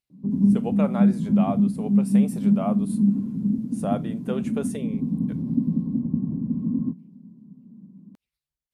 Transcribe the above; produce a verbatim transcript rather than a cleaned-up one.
se eu vou para análise de dados, se eu vou para ciência de dados, sabe? Então, tipo assim...